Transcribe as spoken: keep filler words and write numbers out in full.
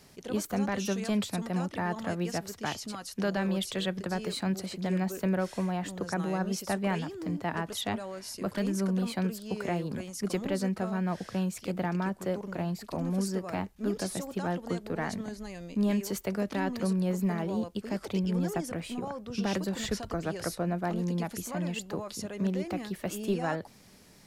Jestem bardzo wdzięczna temu teatrowi za wsparcie. Dodam jeszcze, że w dwa tysiące siedemnastym roku moja sztuka była wystawiana w tym teatrze, bo wtedy był miesiąc Ukrainy, gdzie prezentowano ukraińskie dramaty, ukraińską muzykę. Był to festiwal kulturalny. Niemcy z tego teatru mnie znali i Katrin mnie zaprosiła. Bardzo szybko zaproponowali mi napisanie sztuki. Mieli taki festiwal.